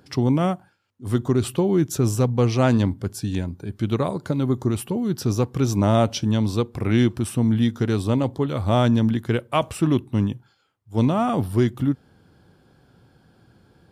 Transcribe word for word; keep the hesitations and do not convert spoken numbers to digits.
що вона використовується за бажанням пацієнта. Епідуралка не використовується за призначенням, за приписом лікаря, за наполяганням лікаря. Абсолютно ні. Вона виключно